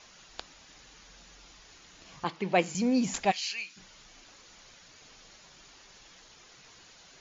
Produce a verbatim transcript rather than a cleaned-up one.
А ты возьми, скажи.